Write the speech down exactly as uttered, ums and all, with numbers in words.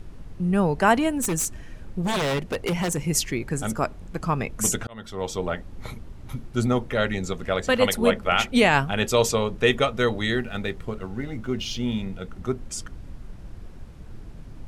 No, Guardians is weird, but it has a history because it's got the comics. But the comics are also like... There's no Guardians of the Galaxy but comic like that. Yeah. And it's also, they've got their weird and they put a really good sheen, a good